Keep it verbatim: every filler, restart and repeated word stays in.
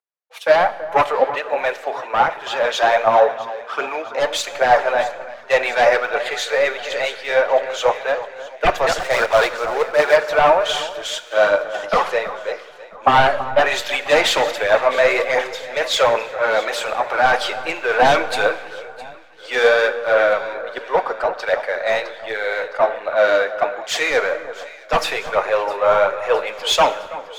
software wordt er op dit moment voor gemaakt. Dus er zijn al genoeg apps te krijgen. Danny, wij hebben er gisteren eventjes eentje opgezocht. Hè. Dat was degene waar ik beroerd mee werd trouwens. Dus uh, echt even weg. Maar er is drie D software waarmee je echt met zo'n uh, met zo'n apparaatje in de ruimte je, uh, je blokken kan trekken en je kan, uh, kan boetseren. Dat vind ik wel heel, uh, heel interessant.